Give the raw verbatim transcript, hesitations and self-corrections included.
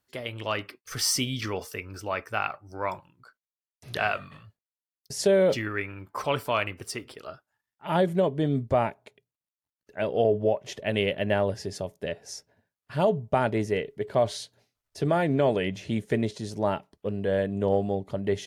getting like procedural things like that wrong. Um, so during qualifying in particular, I've not been back or watched any analysis of this. How bad is it? Because to my knowledge, he finished his lap under normal conditions